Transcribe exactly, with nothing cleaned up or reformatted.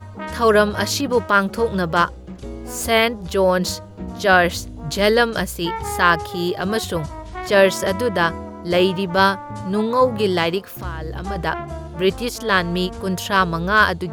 ꯊꯧꯔꯝ ꯑꯁꯤꯕꯨ ꯄꯥꯡꯊꯣꯛꯅꯕ ꯁꯦꯟꯠ ꯖꯣꯟꯁ ꯆꯔꯆ ꯓꯦꯂꯝ ꯑꯁꯤ ꯁꯥꯈꯤ ꯑꯃꯁꯨꯡ ꯆꯔꯆ ꯑꯗꯨꯗ ꯂꯩꯔꯤꯕ ꯅꯨꯡꯉꯧꯒꯤ ꯂꯥꯏꯔꯤꯛꯐꯥꯜ ꯑꯃꯗ ꯕ꯭ꯔꯤꯇꯤꯁ ꯂꯥꯟꯃꯤ ꯀꯨꯟꯊ꯭ꯔꯥ ꯃꯉꯥ ꯑꯗꯨꯒꯤ